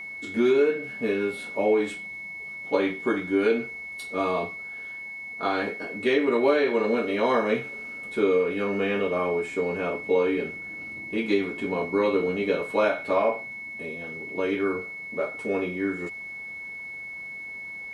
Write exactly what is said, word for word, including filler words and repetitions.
Good, has always played pretty good. Uh, I gave it away when I went in the Army to a young man that I was showing how to play, and he gave it to my brother when he got a flat top, and later, about twenty years or so,